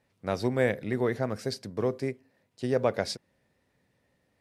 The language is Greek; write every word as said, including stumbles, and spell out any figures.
Να δούμε λίγο, είχαμε χθες την πρώτη και για Μπακασέτα.